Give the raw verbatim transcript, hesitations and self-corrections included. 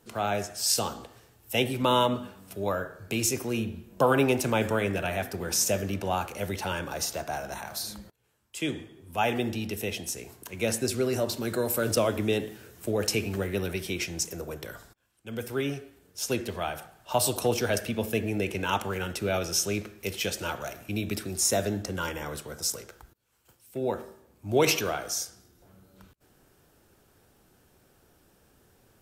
Prize son. Thank you, Mom, for basically burning into my brain that I have to wear seventy block every time I step out of the house. Two, vitamin D deficiency. I guess this really helps my girlfriend's argument for taking regular vacations in the winter. Number three, sleep deprived. Hustle culture has people thinking they can operate on two hours of sleep. It's just not right. You need between seven to nine hours worth of sleep. Four, moisturize.